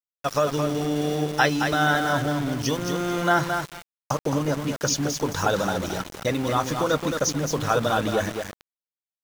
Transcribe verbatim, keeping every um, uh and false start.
और उन्होंने अपनी कसमों को ढाल बना लिया, यानी मुनाफिकों ने अपनी कसमों को ढाल बना लिया है।